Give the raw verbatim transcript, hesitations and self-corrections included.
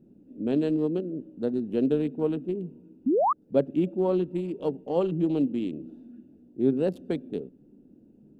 men and women, that is gender equality, but equality of all human beings, irrespective